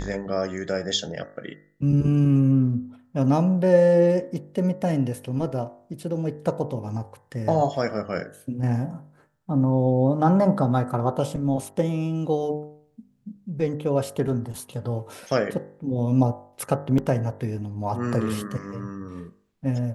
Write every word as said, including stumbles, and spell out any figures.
自然が雄大でしたね、やっぱり。うーん。いや、南米行ってみたいんですけど、まだ一度も行ったことがなくてでああ、はいはいはい。すね。あの、何年か前から私もスペイン語を勉強はしてるんですけど、はい。ちょっともう、まあ、使ってみたいなというのもあうーったりして、ん。えー